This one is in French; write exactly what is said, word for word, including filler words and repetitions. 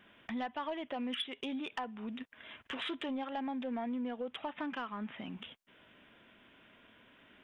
La parole est à Monsieur Elie Aboud pour soutenir l'amendement numéro trois cent quarante-cinq.